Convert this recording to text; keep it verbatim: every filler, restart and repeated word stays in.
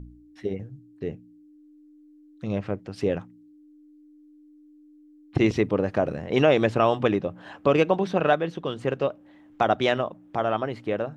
Sí, sí, en efecto, sí era. Sí, sí, por descarte. Y no, y me sonaba un pelito. ¿Por qué compuso Ravel su concierto para piano para la mano izquierda?